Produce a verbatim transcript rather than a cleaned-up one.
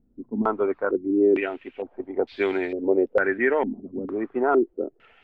il Comando dei Carabinieri Antifalsificazione Monetaria di Roma, la Guardia di Finanza,